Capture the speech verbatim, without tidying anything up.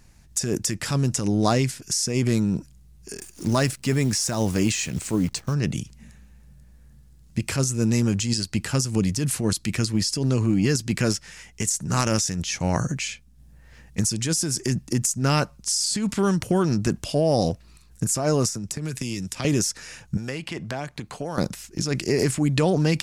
to, to come into life-saving, life-giving salvation for eternity because of the name of Jesus, because of what he did for us, because we still know who he is, because it's not us in charge. And so just as it, it's not super important that Paul and Silas and Timothy and Titus make it back to Corinth, he's like, if we don't make